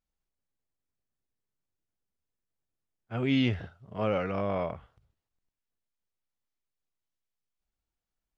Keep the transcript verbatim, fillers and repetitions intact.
Ah oui, oh là là.